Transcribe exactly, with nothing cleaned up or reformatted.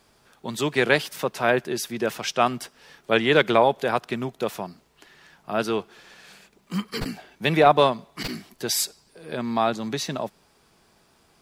und so gerecht verteilt ist wie der Verstand, weil jeder glaubt, er hat genug davon. Also, wenn wir aber das mal so ein bisschen auf